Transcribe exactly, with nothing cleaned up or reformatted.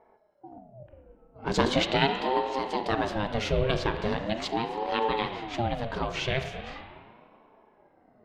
Was hast du Stern gemacht? Sind damals mal in der Schule, sagt er, hat nichts mehr von meiner Schule Verkaufschef.